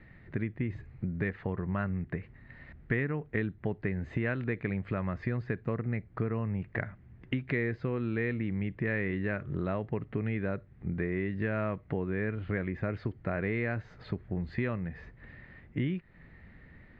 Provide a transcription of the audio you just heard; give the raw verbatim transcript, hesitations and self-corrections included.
artritis deformante, pero el potencial de que la inflamación se torne crónica y que eso le limite a ella la oportunidad de ella poder realizar sus tareas, sus funciones. Y